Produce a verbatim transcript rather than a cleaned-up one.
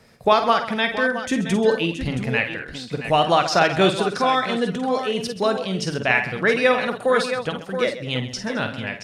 Quad lock connector to dual eight pin connectors. The quad lock side goes to the car and the dual eights plug into the back of the radio, and of course, don't forget the antenna connector.